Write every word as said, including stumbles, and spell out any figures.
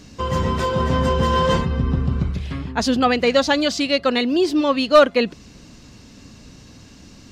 A sus noventa y dos años sigue con el mismo vigor que el